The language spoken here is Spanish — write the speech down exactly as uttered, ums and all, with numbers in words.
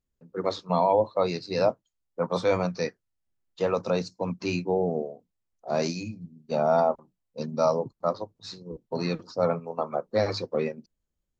siempre vas a una hoja y decía, pero pues obviamente ya lo traes contigo ahí, ya en dado caso, pues sí, podía usar en una emergencia, por ejemplo.